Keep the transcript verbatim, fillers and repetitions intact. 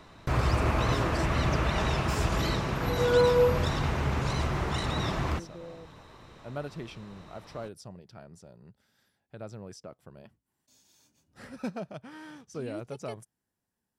And meditation, I've tried it so many times and it hasn't really stuck for me. So yeah, that's how.